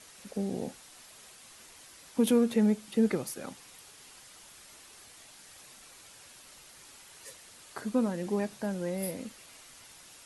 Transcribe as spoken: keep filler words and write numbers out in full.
오. 어 저 재밌 재밌게 봤어요. 그건 아니고 약간 왜